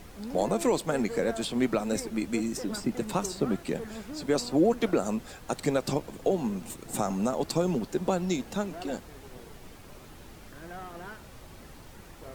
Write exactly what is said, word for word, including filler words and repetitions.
utmanar för oss människor eftersom vi ibland är, vi, vi sitter fast så mycket. Så vi har svårt ibland att kunna ta, omfamna och ta emot en, bara en ny tanke.